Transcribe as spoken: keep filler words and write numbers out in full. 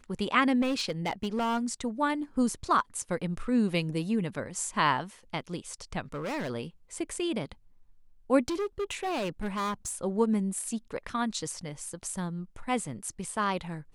with the animation that belongs to one whose plots for improving the universe have, at least temporarily, succeeded? Or did it betray, perhaps, a woman's secret consciousness of some presence beside her,